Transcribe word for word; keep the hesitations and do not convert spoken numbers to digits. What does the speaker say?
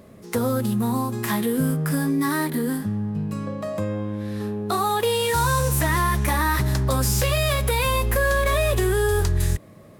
どりも軽くなる。オリオン座が教えてくれる。